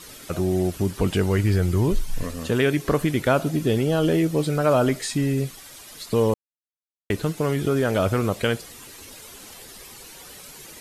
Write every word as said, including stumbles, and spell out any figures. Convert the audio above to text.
του φούτμπολ και βοήθησαν τους mm-hmm. και λέει ότι προφητικά του την ταινία λέει πως να καταλήξει στο Dayton που νομίζω ότι αν καταφέρουν να πιάνε